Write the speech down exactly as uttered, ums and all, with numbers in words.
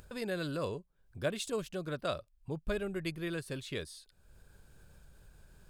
వేసవి నెలల్లో గరిష్ట ఉష్ణోగ్రత ముప్పై రెండు డిగ్రీల సెల్సియస్.